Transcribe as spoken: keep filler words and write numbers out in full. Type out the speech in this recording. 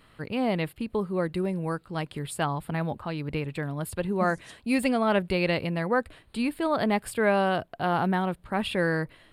in if people who are doing work like yourself, and I won't call you a data journalist, but who are using a lot of data in their work, do you feel an extra uh, amount of pressure